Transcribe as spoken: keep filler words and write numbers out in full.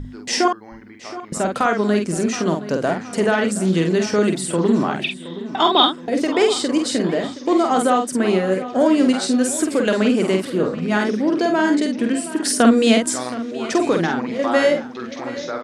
Şu an mesela karbonizm şu noktada tedarik zincirinde şöyle bir sorun var. Ama işte beş yıl içinde bunu azaltmayı, on yıl içinde sıfırlamayı hedefliyorum. Yani burada bence dürüstlük, samimiyet çok önemli ve